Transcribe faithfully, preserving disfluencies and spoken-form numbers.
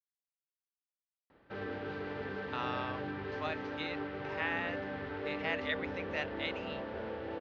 Um, but it had it had everything that any